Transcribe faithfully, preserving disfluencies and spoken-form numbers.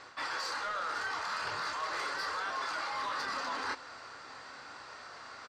Stern.